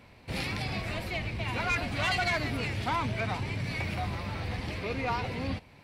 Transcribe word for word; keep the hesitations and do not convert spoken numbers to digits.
लगा दो, लगा दो, हाँ करा।